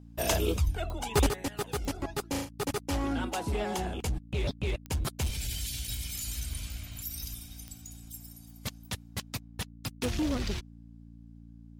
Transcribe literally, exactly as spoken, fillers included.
Ambascial. If you want to